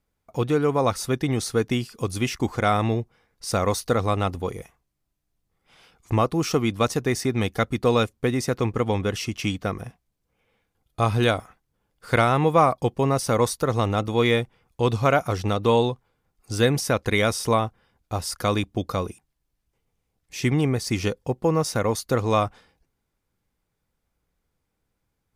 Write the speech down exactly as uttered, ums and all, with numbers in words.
oddeľovala svätyňu svätých od zvyšku chrámu, sa roztrhla na dvoje. V Matúšovi dvadsiatej siedmej kapitole v päťdesiatom prvom verši čítame: A hľa, chrámová opona sa roztrhla na dvoje, od hora až nadol, zem sa triasla a skaly pukali. Všimnime si, že opona sa roztrhla